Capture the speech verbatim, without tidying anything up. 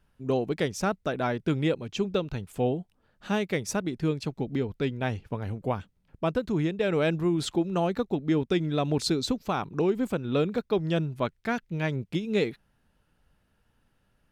Đổ với cảnh sát tại đài tưởng niệm ở trung tâm thành phố. Hai cảnh sát bị thương trong cuộc biểu tình này vào ngày hôm qua. Bản thân thủ hiến Daniel Andrews cũng nói các cuộc biểu tình là một sự xúc phạm đối với phần lớn các công nhân và các ngành kỹ nghệ.